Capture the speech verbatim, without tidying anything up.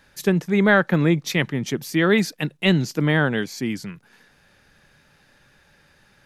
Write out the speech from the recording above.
into the American League Championship Series and ends the Mariners' season.